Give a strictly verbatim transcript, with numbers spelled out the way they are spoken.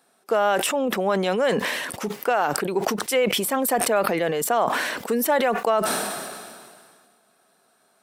국가 총동원령은 국가 그리고 국제 비상사태와 관련해서 군사력과